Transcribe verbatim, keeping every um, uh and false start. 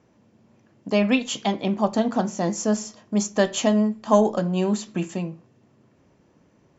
they reached an important consensus Mister Chen told a news briefing